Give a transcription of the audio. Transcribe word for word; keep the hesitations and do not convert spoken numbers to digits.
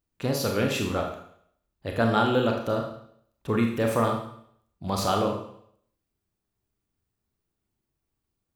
हें सगळें शिवराक. हेका नाल्ल लागता, थोडीं तेफळां, मसालो